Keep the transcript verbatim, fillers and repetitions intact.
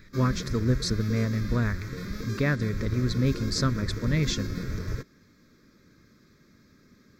watched the lips of the man in black, and gathered that he was making some explanation.